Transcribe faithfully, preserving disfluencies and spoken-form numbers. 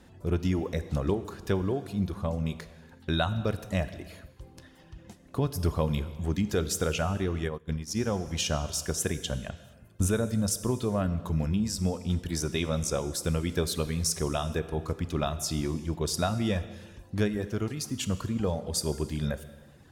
rodil etnolog, teolog in duhovnik Lambert Ehrlich. Kot duhovni voditelj stražarjev je organiziral višarska srečanja. Zaradi nasprotovanj komunizmu in prizadevanj za ustanovitev slovenske vlade po kapitulaciji Jugoslavije ga je teroristično krilo Osvobodilne